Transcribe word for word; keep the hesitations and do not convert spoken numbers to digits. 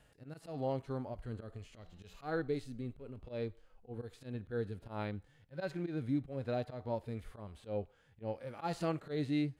And that's how long-term uptrends are constructed. Just higher bases being put into play over extended periods of time. And that's going to be the viewpoint that I talk about things from. So, you know, if I sound crazy,